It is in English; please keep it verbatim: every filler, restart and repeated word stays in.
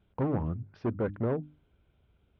"Go on," said Beckmell.